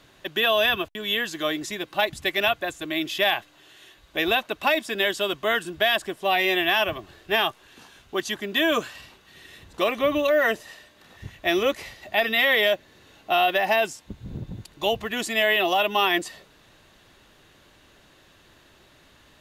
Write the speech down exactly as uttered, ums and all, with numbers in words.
At B L M a few years ago, you can see the pipe sticking up. That's the main shaft. They left the pipes in there so the birds and bats could fly in and out of them. Now, what you can do is go to Google Earth and look at an area uh, that has gold producing area in a lot of mines.